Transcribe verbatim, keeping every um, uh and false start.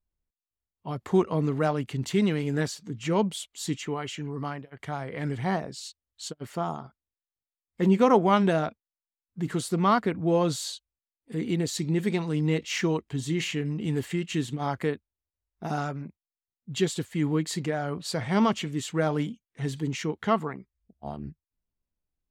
I put on the rally continuing, and that's the jobs situation remained okay, and it has so far. And you got to wonder, because the market was in a significantly net short position in the futures market um, just a few weeks ago. So how much of this rally has been short covering? Um,